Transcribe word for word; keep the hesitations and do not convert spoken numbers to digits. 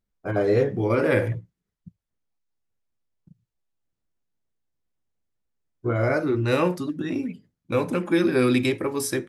Ah, é? Bora. Claro, não, tudo bem. Não, tranquilo. Eu liguei para você